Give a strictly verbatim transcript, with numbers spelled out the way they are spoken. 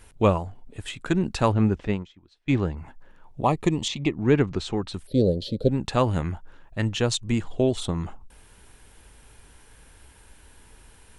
Well, if she couldn't tell him the thing she was feeling, why couldn't she get rid of the sorts of feelings she couldn't tell him and just be wholesome?